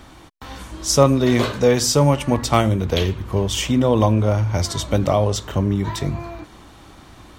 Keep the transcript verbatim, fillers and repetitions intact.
Suddenly, there is so much more time in the day because she no longer has to spend hours commuting.